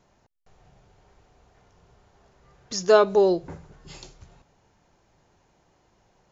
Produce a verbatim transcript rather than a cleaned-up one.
пиздабол